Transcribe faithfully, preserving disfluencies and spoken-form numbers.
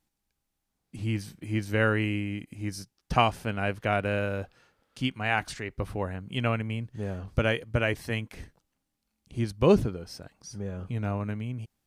he's he's very he's tough, and I've got to keep my act straight before him. You know what I mean? Yeah. But I but I think he's both of those things. Yeah. You know what I mean?